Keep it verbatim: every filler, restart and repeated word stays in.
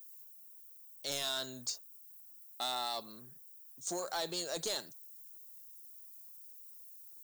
And, um, for, I mean, again,